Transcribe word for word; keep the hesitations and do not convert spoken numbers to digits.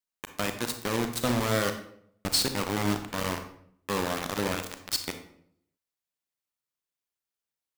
Like, just go somewhere and sit in a room for, for a while, otherwise it's game.